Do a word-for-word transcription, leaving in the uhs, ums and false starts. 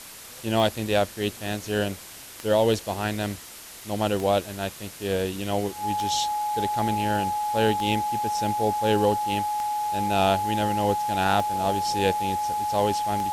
you know, I think they have great fans here, and they're always behind them, no matter what. And I think, uh, you know, we just got to come in here and play our game, keep it simple, play a road game, and uh, we never know what's going to happen. Obviously, I think it's it's always fun.